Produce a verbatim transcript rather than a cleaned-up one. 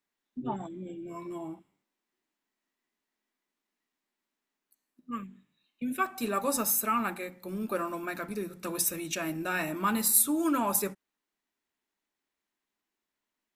No, no, no, no. No. Infatti la cosa strana che comunque non ho mai capito di tutta questa vicenda è, ma nessuno si è